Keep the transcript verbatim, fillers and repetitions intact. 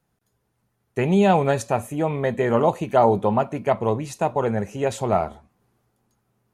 Tenía una estación meteorológica automática provista por energía solar.